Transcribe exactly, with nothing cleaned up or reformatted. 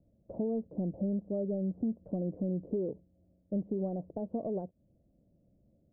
Cola's campaign slogan since twenty twenty-two, when she won a special election.